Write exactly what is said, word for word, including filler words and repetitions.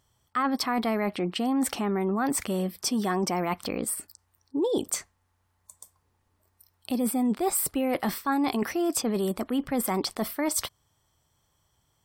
Avatar director James Cameron once gave to young directors. Neat! It is in this spirit of fun and creativity that we present the first